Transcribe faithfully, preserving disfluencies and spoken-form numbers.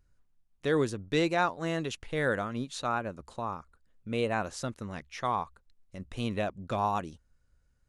There was a big outlandish parrot on each side of the clock, made out of something like chalk and painted up gaudy.